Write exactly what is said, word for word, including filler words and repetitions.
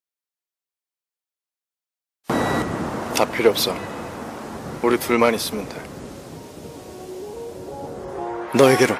다 필요 없어. 우리 둘만 있으면 돼. 너에게로.